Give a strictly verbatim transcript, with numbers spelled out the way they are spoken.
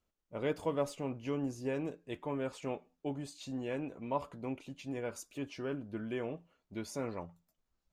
Rétroversion dionysienne et conversion augustinienne marquent donc l'itinéraire spirituel de Léon de Saint Jean.